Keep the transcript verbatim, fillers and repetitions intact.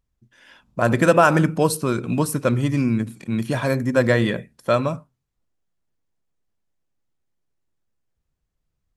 بعد كده بقى اعملي بوست بوست تمهيدي ان ان في حاجه جديده جايه، فاهمه؟